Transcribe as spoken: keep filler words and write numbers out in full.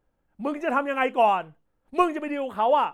มึงจะทำยังไงก่อนมึงจะไปดีลเขาอ่ะ